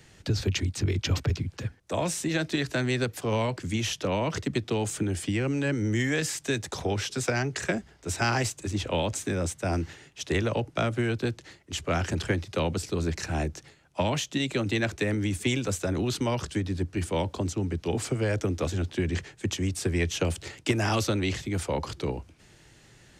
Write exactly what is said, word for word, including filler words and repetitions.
das für die Schweizer Wirtschaft bedeuten? Das ist natürlich dann wieder die Frage, wie stark die betroffenen Firmen müssten die Kosten senken. Das heisst, es ist anzunehmen, dass dann Stellen abbauen würden. Entsprechend könnte die Arbeitslosigkeit ansteigen und je nachdem, wie viel das dann ausmacht, würde der Privatkonsum betroffen werden. Und das ist natürlich für die Schweizer Wirtschaft genauso ein wichtiger Faktor.